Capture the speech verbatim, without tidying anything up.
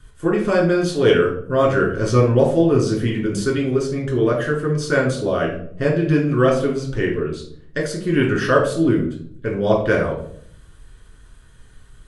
Forty-five minutes later, Roger, as unruffled as if he'd been sitting listening to a lecture from a sandslide, handed in the rest of his papers, executed a sharp salute, and walked out.